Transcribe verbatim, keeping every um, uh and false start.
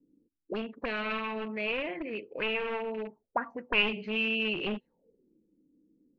Então, nele, eu participei de